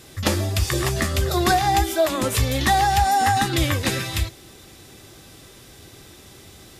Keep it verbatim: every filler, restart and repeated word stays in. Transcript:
Uwezo silami